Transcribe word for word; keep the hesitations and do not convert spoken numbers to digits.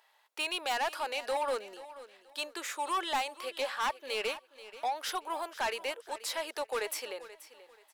তিনি ম্যারাথনে দৌড়ননি, কিন্তু শুরুর লাইন থেকে হাত নেড়ে অংশগ্রহণকারীদের উৎসাহিত করেছিলেন।